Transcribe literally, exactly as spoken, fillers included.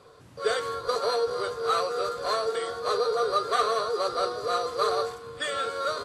Deck the hall with houses, holly, la la la la la la la la.